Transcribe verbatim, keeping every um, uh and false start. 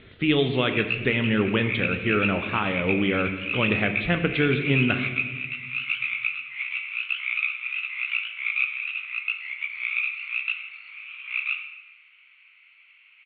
feels like it's damn near winter here in Ohio. We are going to have temperatures in the